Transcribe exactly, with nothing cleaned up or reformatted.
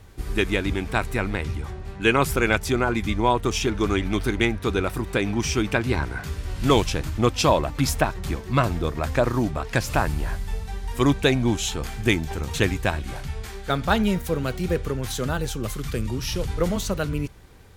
Devi alimentarti al meglio. Le nostre nazionali di nuoto scelgono il nutrimento della frutta in guscio italiana. Noce, nocciola, pistacchio, mandorla, carruba, castagna. Frutta in guscio, dentro c'è l'Italia. Campagna informativa e promozionale sulla frutta in guscio promossa dal Ministero